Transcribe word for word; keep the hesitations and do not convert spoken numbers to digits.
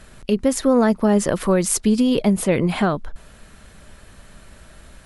Apis will likewise afford speedy and certain help.